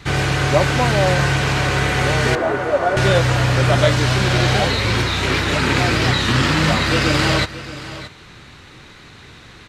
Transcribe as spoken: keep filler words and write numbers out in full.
Yapma ya. Bence mesela ben geçtim mi geçtim?